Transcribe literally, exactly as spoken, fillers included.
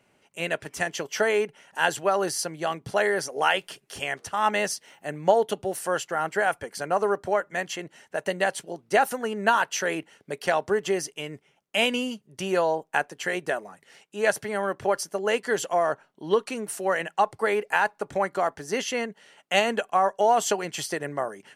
in a potential trade, as well as some young players like Cam Thomas and multiple first-round draft picks. Another report mentioned that the Nets will definitely not trade Mikal Bridges in any deal at the trade deadline. E S P N reports that the Lakers are looking for an upgrade at the point guard position and are also interested in Murray.